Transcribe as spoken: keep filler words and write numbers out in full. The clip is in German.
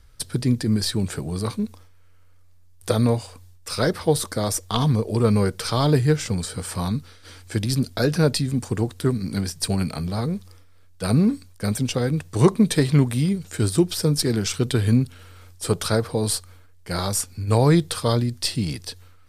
bedingte Emissionen verursachen, dann noch treibhausgasarme oder neutrale Herstellungsverfahren für diesen alternativen Produkte und Investitionen in Anlagen, dann, ganz entscheidend, Brückentechnologie für substanzielle Schritte hin zur Treibhausgasneutralität.